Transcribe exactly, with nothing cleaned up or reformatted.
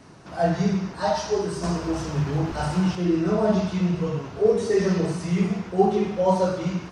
ali à disposição do consumidor, a fim de que ele não adquira um produto ou que seja nocivo ou que possa vir